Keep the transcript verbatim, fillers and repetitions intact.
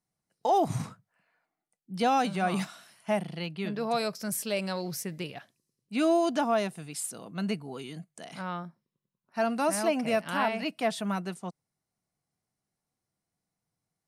Oh! Ja, ja, ja. Herregud. Men du har ju också en släng av O C D. Jo, det har jag förvisso. Men det går ju inte. Ja. Häromdagen Nej, slängde okay. jag tallrikar Nej. som hade fått